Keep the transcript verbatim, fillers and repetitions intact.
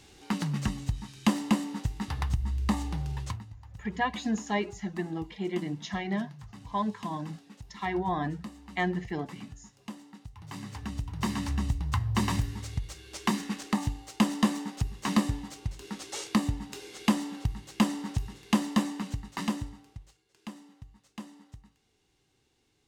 Production sites have been located in China, Hong Kong, Taiwan, and the Philippines.